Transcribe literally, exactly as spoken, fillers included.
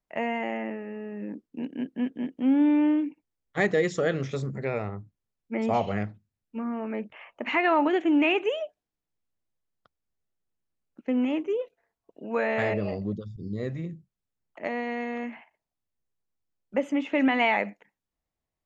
آه... م- م- م- م- عادي، اي سؤال مش لازم حاجه صعبه ماشي. يعني. ما هو ماشي. طب حاجة موجودة في النادي، في النادي و حاجه موجوده في النادي. آه... بس مش في الملاعب.